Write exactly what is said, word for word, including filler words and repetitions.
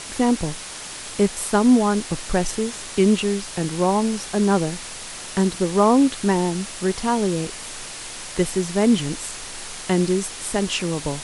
Example: if someone oppresses, injures, and wrongs another, and the wronged man retaliates, this is vengeance, and is censurable.